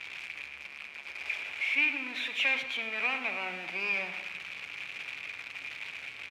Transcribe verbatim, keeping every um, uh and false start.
Фильмы с участием Миронова Андрея.